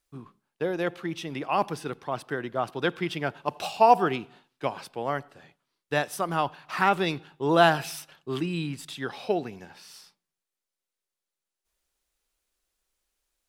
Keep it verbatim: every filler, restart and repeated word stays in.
Ooh, they're, they're preaching the opposite of prosperity gospel. They're preaching a, a poverty gospel, aren't they? That somehow having less leads to your holiness.